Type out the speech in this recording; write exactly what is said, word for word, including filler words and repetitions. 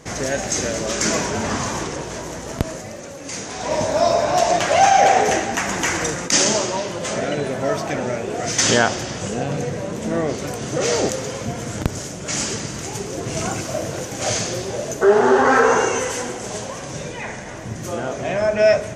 There's a horse gonna run in front. Yeah. Oh. Oh.